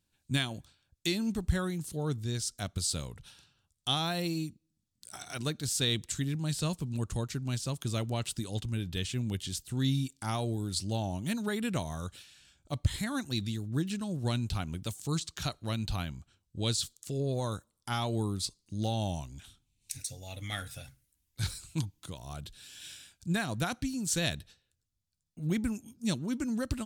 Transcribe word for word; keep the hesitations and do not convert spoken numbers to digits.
Now, in preparing for this episode, I, I'd like to say treated myself, but more tortured myself because I watched the Ultimate Edition, which is three hours long and rated R. Apparently, the original runtime, like the first cut runtime, was four hours long. That's a lot of Martha. Oh, God. Now, that being said, we've been, you know, we've been ripping